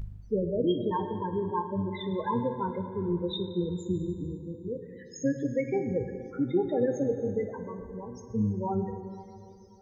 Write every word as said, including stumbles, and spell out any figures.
We are very glad to have you back on the show as a part of the Leadership Game series interview. So to begin with, could you tell us a little bit about what's involved